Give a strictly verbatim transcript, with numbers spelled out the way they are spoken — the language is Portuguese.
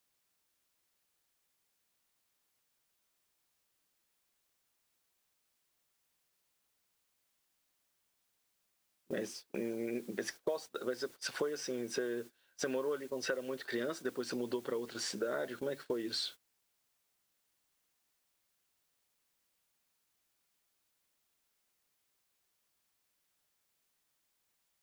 Mas, mas você foi assim, você, você morou ali quando você era muito criança, depois você mudou para outra cidade, como é que foi isso?